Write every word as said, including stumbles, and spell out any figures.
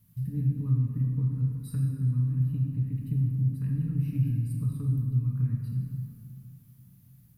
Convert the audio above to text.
осуществляет плавный переход от абсолютной монархии к эффективно функционирующей и жизнеспособной демократии.